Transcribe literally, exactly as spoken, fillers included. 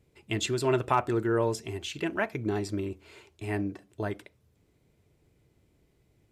And she was one of the popular girls, and she didn't recognize me. And like,